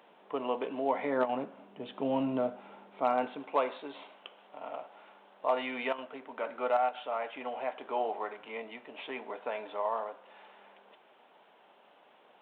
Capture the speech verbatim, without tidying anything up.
put a little bit more hair on it. Just going to find some places. Uh, a lot of you young people got good eyesight. You don't have to go over it again. You can see where things are.